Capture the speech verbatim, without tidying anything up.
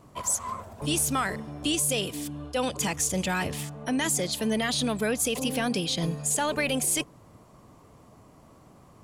Be smart. Be safe. Don't text and drive. A message from the National Road Safety Foundation celebrating six